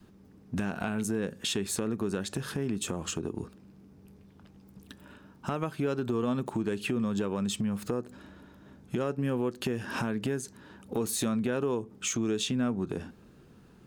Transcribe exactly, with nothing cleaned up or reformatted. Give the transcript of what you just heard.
در عرض شش سال گذشته خیلی چاق شده بود. هر وقت یاد دوران کودکی و نوجوانیش می افتاد یاد می آورد که هرگز عصیانگر و شورشی نبوده.